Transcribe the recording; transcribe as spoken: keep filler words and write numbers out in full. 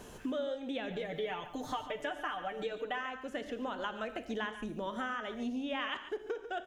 มึงเดี๋ยวเดี๋ยวเดี๋ยวกูขอเป็นเจ้าสาววันเดียวกูได้กูใส่ชุดหมอลำมั้งแต่กีฬาสีม.ห้าแล้วยี่เหี้ย